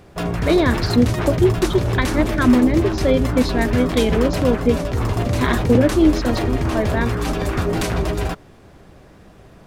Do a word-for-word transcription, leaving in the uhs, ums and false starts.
بیفزود با این وجود قطر همانند سایر کشورهای غیرعضو اوپک به تأخرات این سازمان پایبند خواهد بود.